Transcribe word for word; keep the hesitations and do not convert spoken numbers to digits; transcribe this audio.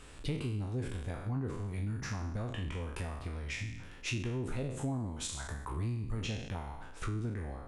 Taking the lift with that wonderful inertron belting door calculation, she dove headforemost like a green projectile through the door.